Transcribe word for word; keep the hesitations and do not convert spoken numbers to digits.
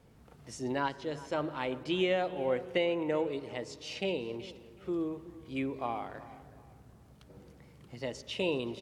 This is not just some idea or thing. No, it has changed who you are. It has changed